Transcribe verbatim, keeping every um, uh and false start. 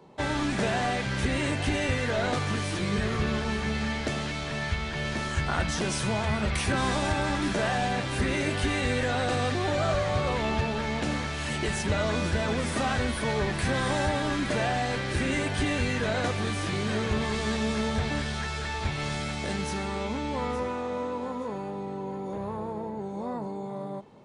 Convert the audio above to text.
Back, pick it up with you. I just wanna come back, pick it up. Whoa. It's love that we're fighting for. Come back, pick it up with you. And oh